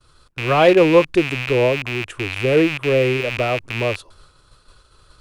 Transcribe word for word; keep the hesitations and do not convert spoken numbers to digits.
The rider looked at the dog, which was very grey about the muzzle.